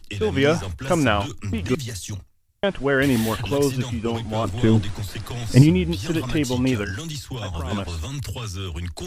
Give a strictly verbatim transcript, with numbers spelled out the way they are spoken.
Sylvia, come now. Be good. You can't wear any more clothes if you don't want to. And you needn't sit at table neither. I promise.